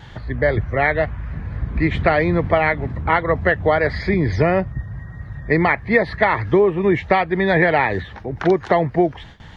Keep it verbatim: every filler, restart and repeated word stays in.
A Cibele Fraga, que está indo para a agro, agropecuária Cinzan, em Matias Cardoso, no estado de Minas Gerais. O ponto está um pouco